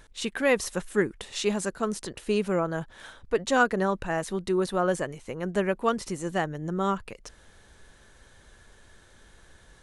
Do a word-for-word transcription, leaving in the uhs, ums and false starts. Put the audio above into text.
She craves for fruit, she has a constant fever on her, but Jargonelle pears will do as well as anything, and there are quantities of them in the market.